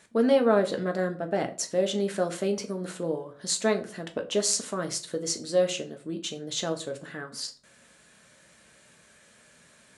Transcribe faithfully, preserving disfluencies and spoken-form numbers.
When they arrived at Madame Babette, Virginie fell fainting on the floor. Her strength had but just sufficed for this exertion of reaching the shelter of the house.